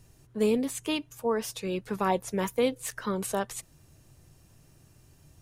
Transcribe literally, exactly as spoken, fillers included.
Landscape forestry provides methods, concepts,